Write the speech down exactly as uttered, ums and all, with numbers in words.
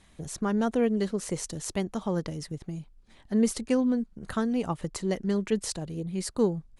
My mother and little sister spent the holidays with me, and Mister Gilman kindly offered to let Mildred study in his school.